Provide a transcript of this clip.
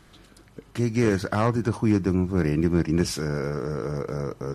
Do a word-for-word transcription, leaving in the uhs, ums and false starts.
Kyk jy, is altyd 'n goeie ding vir Randy Marinus uh, uh, uh, uh,